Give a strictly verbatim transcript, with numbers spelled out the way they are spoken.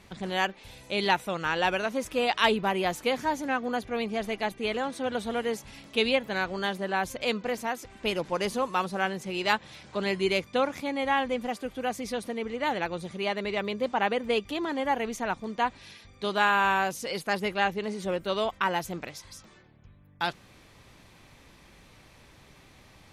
en general en la zona. La verdad es que hay varias quejas en algunas provincias de Castilla y León sobre los olores que vierten algunas de las empresas, pero por eso vamos a hablar enseguida con el director general de Infraestructuras y Sostenibilidad de la Consejería de Medio Ambiente para ver de qué manera revisa la Junta todas estas declaraciones y sobre todo a las empresas.